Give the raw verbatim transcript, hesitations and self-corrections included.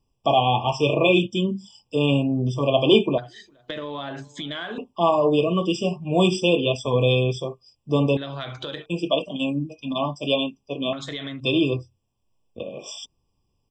para hacer rating en, sobre la película. Pero al final uh, hubieron noticias muy serias sobre eso, donde los actores principales también terminaron seriamente, terminaron seriamente heridos. Eh,